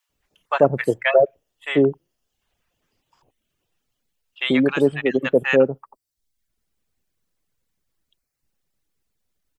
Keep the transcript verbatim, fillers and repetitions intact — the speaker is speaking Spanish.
para para pescar. pescar, Sí, sí, sí, sí, yo yo creo creo que ese sería sería el el tercero. tercero.